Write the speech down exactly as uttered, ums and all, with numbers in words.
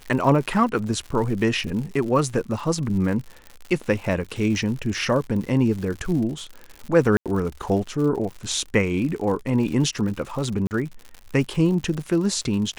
And on account of this prohibition, it was that the husbandmen, if they had occasion to sharpen any of their tools, whether it were the coulter or the spade or any instrument of husbandry, they came to the Philistines